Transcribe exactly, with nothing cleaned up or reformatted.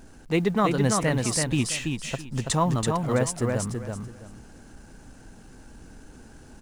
They did not they understand did not his speech, speech, but the tone of it arrested them. them.